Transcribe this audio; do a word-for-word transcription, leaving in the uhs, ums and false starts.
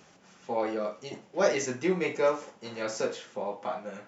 for your in what is a deal maker in your search for a partner